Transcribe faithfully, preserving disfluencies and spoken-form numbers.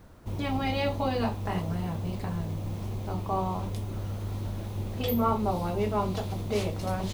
ยังไม่ได้คุยกับแต่งเลยอ่ะพี่การแล้วก็พี่บอมบอกว่าพี่บอมจะอัปเดตว่า